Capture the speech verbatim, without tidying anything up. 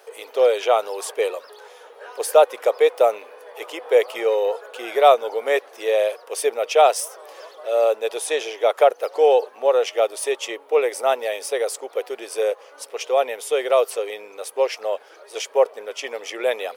in to je Žanu uspelo. Postati kapetan ekipe, ki, jo, ki igra nogomet, je posebna čast. Ne dosežeš ga kar tako, moraš ga doseči poleg znanja in vsega skupaj tudi z spoštovanjem soigralcev in nasplošno z športnim načinom življenja.